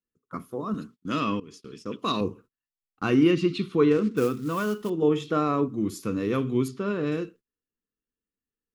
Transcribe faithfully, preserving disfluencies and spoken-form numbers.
Cafona? Não, esse é em São Paulo. Aí a gente foi andando, não era tão longe da Augusta, né, e Augusta é